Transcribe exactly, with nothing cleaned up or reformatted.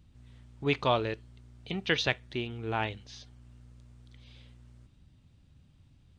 We call it intersecting lines.